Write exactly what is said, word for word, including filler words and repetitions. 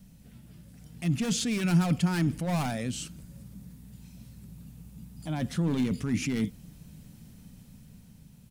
And just so you know how time flies, and I truly appreciate